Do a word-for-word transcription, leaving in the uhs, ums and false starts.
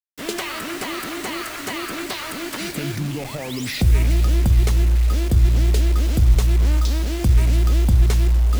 And do the Harlem Shake.